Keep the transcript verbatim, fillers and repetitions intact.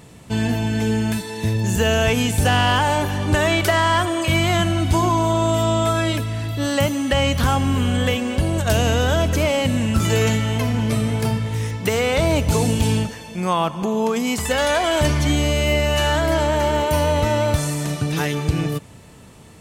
Rời xa nơi đang yên vui, lên đây thăm lính ở trên rừng, để cùng ngọt bùi sớ chia thành